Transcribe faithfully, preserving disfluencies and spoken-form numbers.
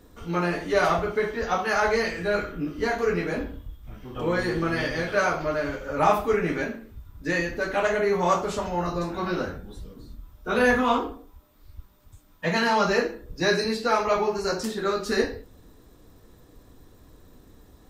মানে ইয়া আপনি প্র্যাকটিস আপনি আগে এটা ইয়া করে নেবেন ওই মানে এটা মানে রাফ করে নেবেন যে এটা কাটাকাটি হওয়ার তো সম্ভাবনা তখন কমে যায় তাহলে এখন এখানে আমাদের যে জিনিসটা আমরা বলতে যাচ্ছি সেটা হচ্ছে